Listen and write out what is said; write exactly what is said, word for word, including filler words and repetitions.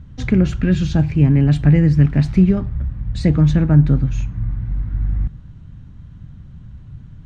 que los presos hacían en las paredes del castillo se conservan todos.